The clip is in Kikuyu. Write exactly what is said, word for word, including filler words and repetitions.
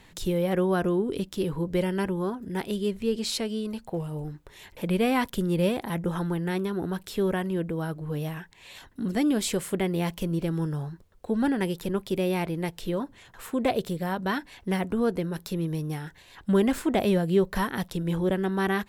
Kĩoya rũa rũu ĩkĩhumbĩra naruo na ĩgĩthiĩ gĩcagi-inĩ kwao. Hĩndĩ ĩrĩa yakinyire, andũ hamwe na nyamũ makĩũra nĩ ũndũ wa guoya. Mũthenya ũcio bunda nĩ yakenire mũno. Kumana na gĩkeno kĩrĩa yarĩ nakĩo, bunda ĩkĩgamba na andũ othe makĩmĩmenya. Mwene bunda ĩyo agĩũka akĩmĩhũra na mara